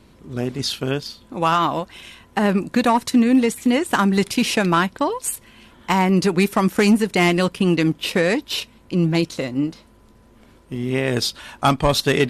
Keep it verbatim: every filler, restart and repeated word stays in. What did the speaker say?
Ladies first. Wow. Um, good afternoon, listeners. I'm Letitia Michaels, and we're from Friends of Daniel Kingdom Church in Maitland. Yes, I'm Pastor Ed